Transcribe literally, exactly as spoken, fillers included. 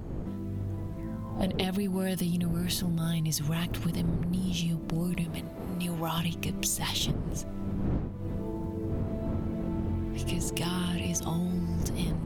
And everywhere the universal mind is racked with amnesia, boredom, and neurotic obsessions. Because God is old and